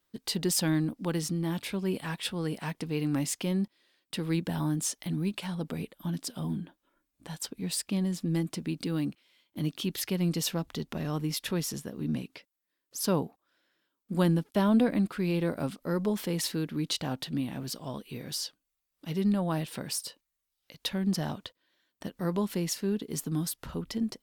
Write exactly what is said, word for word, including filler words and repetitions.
to discern what is naturally actually activating my skin to rebalance and recalibrate on its own. That's what your skin is meant to be doing, and it keeps getting disrupted by all these choices that we make. So, when the founder and creator of Herbal Face Food reached out to me, I was all ears. I didn't know why at first. It turns out that Herbal Face Food is the most potent